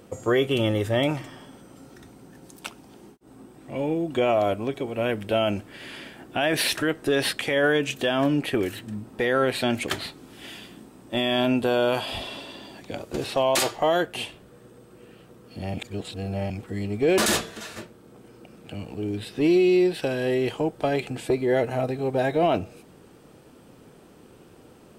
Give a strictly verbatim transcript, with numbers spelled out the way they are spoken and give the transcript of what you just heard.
breaking anything. Oh God, look at what I've done. I've stripped this carriage down to its bare essentials. And uh, I got this all apart. And it goes in pretty good. Don't lose these. I hope I can figure out how they go back on.